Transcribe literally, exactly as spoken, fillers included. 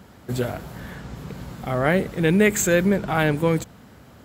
Good job. All right, in the next segment, I am going to